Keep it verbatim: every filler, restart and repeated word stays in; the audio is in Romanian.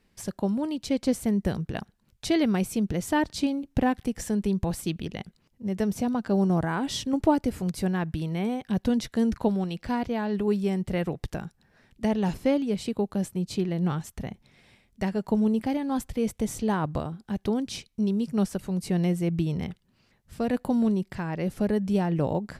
să comunice ce se întâmplă. Cele mai simple sarcini, practic, sunt imposibile. Ne dăm seama că un oraș nu poate funcționa bine atunci când comunicarea lui e întreruptă. Dar la fel e și cu căsniciile noastre. Dacă comunicarea noastră este slabă, atunci nimic nu o să funcționeze bine. Fără comunicare, fără dialog,